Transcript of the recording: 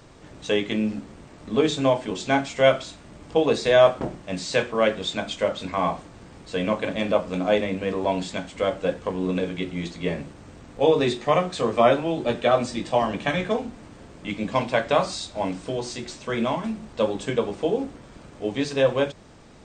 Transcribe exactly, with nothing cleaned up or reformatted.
So you can loosen off your snatch straps, pull this out and separate your snatch straps in half. So you're not going to end up with an eighteen metre long snatch strap that probably will never get used again. All of these products are available at Garden City Tyre and Mechanical. You can contact us on four six three nine, two two four four or visit our website.